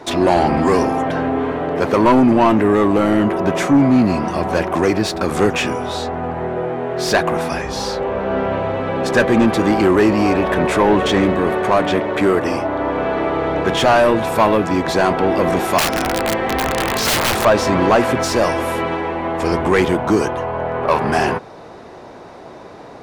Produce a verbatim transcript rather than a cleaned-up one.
long road that the lone wanderer learned the true meaning of that greatest of virtues, sacrifice. Stepping into the irradiated control chamber of Project Purity, the child followed the example of the father, sacrificing life itself for the greater good of man.